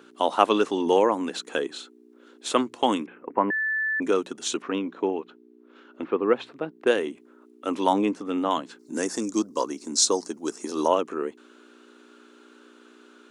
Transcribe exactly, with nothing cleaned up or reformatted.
I'll have a little law on this case. Some point upon go to the Supreme Court. And for the rest of that day, and long into the night, Nathan Goodbody consulted with his library.